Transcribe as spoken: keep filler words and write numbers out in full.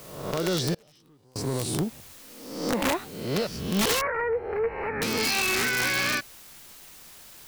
Подожди. На носу?